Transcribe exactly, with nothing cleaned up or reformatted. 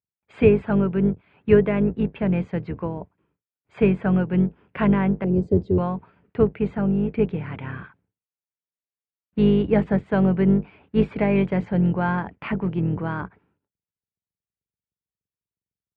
세 성읍은 요단 이편에서 주고 세 성읍은 가나안 땅에서 주어 도피성이 되게 하라. 이 여섯 성읍은 이스라엘 자손과 타국인과